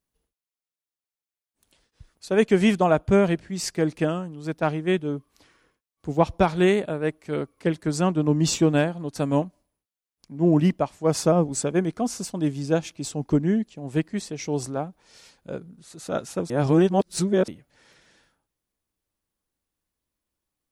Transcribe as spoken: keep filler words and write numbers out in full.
Vous savez que vivre dans la peur épuise quelqu'un. Il nous est arrivé de pouvoir parler avec quelques-uns de nos missionnaires, notamment. Nous, on lit parfois ça, vous savez, mais quand ce sont des visages qui sont connus, qui ont vécu ces choses-là, euh, ça, ça, ça a relativement ouvert.